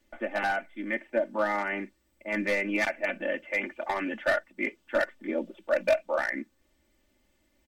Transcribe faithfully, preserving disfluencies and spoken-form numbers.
to have to mix that brine, and then you have to have the tanks on the truck to be trucks to be able to spread that brine.